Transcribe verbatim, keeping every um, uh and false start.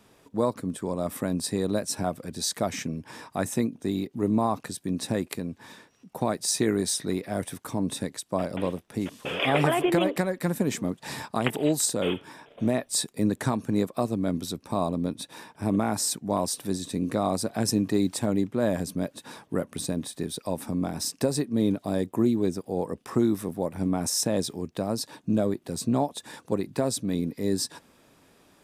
Welcome to all our friends here. Let's have a discussion. I think the remark has been taken quite seriously out of context by a lot of people. I have, well, I can, I, can, I, can I finish a moment? I have also met in the company of other members of Parliament, Hamas, whilst visiting Gaza, as indeed Tony Blair has met representatives of Hamas. Does it mean I agree with or approve of what Hamas says or does? No, it does not. What it does mean is